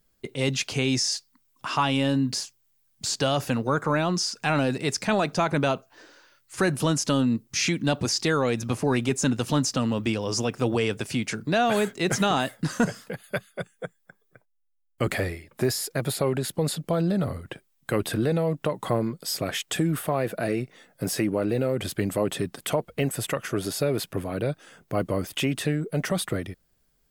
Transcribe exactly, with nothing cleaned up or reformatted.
edge case, high-end stuff and workarounds. I don't know. It's kind of like talking about Fred Flintstone shooting up with steroids before he gets into the Flintstone mobile is like the way of the future. No, it, it's not. Okay, this episode is sponsored by Linode. Go to linode.com slash 25A and see why Linode has been voted the top infrastructure as a service provider by both G two and TrustRadius.